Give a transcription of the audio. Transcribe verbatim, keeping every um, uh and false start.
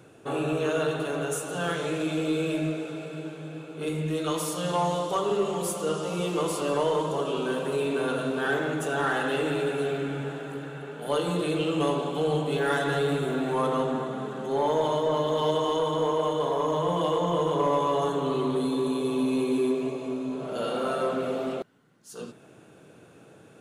إياك نستعين اهدنا الصراط المستقيم صراط الذين أنعمت عليهم غير المغضوب عليهم ولا الضالين. آمين.